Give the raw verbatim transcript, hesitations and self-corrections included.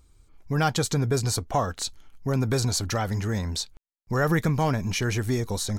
We're not just in the business of parts, we're in the business of driving dreams, where every component ensures your vehicle syncs